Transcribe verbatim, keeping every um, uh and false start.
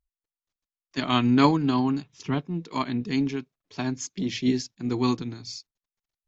There are no known threatened or endangered plant species in the wilderness.